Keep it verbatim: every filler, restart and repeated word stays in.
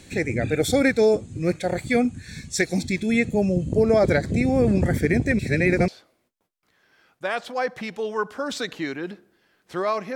energética, pero sobre todo nuestra región se constituye como un polo atractivo, un referente. That's why people were persecuted throughout history.